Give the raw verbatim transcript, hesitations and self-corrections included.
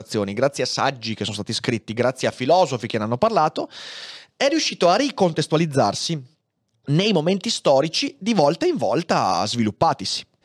grazie a saggi che sono stati scritti, grazie a filosofi che ne hanno parlato, è riuscito a ricontestualizzarsi nei momenti storici di volta in volta sviluppatisi.